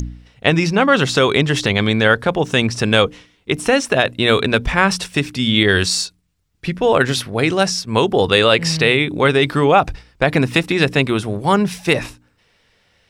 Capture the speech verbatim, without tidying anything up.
And these numbers are so interesting. I mean, there are a couple of things to note. It says that, you know, in the past fifty years, people are just way less mobile. They like mm-hmm. stay where they grew up. Back in the fifties, I think it was one-fifth.